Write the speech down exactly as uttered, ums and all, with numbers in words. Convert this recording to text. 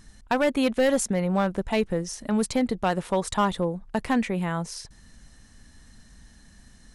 I read the advertisement in one of the papers and was tempted by the false title, A Country House.